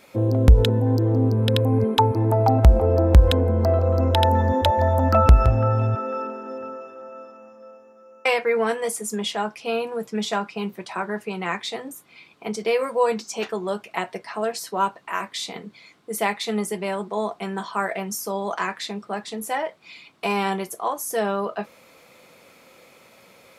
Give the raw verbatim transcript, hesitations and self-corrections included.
Hi everyone, this is Michelle Kane with Michelle Kane Photography and Actions, and today we're going to take a look at the Color Swap Action. This action is available in the Heart and Soul Action Collection set, and it's also a